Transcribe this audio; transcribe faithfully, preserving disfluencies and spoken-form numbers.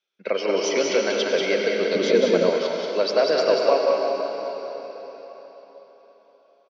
Resolucions en expedient de protecció de menors, les dades del qual